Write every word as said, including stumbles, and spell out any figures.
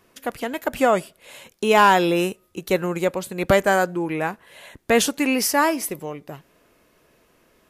κάποια ναι, κάποια όχι. Η άλλη, η καινούργια, πώς την είπα, η ταραντούλα, πες ότι λυσάει στη βόλτα.